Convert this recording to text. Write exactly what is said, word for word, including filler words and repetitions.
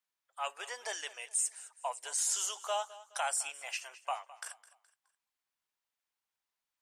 are within the limits of the Suzuka Kasi National Park.